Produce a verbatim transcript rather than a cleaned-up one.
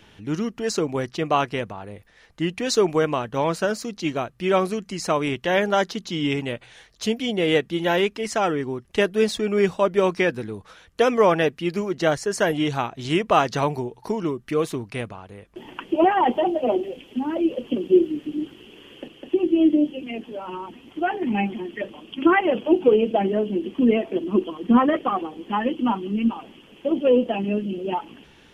လူထုတွေ့ဆုံပွဲကျင်းပခဲ့ပါတယ်။ဒီတွေ့ဆုံပွဲမှာဒေါ်အောင်ဆန်းစုကြည်ကပြည်ထောင်စုတည်ဆောက်ရေးတိုင်းရင်းသားချစ်ကြည်ရေးနဲ့ချင်းပြည်နယ်ရဲ့ပညာရေးကိစ္စတွေကိုထည့်သွင်းဆွေးနွေးဟောပြောခဲ့သလိုတပ်မတော်နဲ့ပြည်သူ့အကြားဆက်ဆံရေးဟာအရေးပါကြောင်းကိုအခုလိုပြောဆိုခဲ့ပါတယ်။ဒီကတပ်မတော်နဲ့အားကြီးအချင်းချင်းချင်းအချင်းချင်းချင်းနဲ့ဆိုတာဒီကနိုင်ငံတက်ပါဒီကရဲ့ပုဂ္ဂိုလ်ရေးတာရောက်နေတခုရဲ့အတွက်မဟုတ်ပါဘူး။ဒါလည်းပါပါတယ်။ဒါလည်းဒီမှာမင်းမပါဘူး။ပုဂ္ဂိုလ်ရေးတာရောက်နေရ